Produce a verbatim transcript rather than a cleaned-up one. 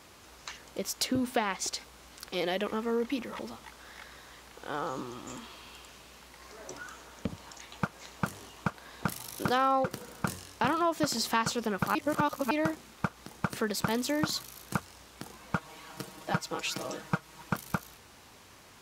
It's too fast. And I don't have a repeater. Hold on. Um, now, I don't know if this is faster than a fiber repeater for dispensers. That's much slower.